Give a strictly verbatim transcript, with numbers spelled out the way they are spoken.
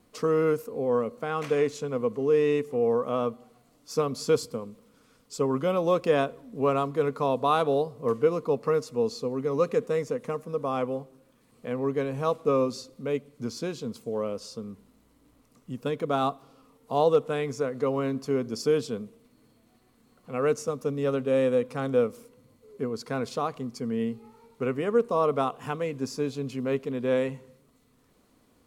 truth or a foundation of a belief or of some system. So we're going to look at what I'm going to call Bible or biblical principles. So we're going to look at things that come from the Bible, and we're going to help those make decisions for us. And you think about all the things that go into a decision. And I read something the other day that kind of, it was kind of shocking to me. But have you ever thought about how many decisions you make in a day?